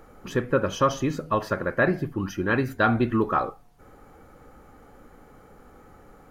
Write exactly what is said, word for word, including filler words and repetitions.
Concepte de socis als secretaris i funcionaris d'àmbit local.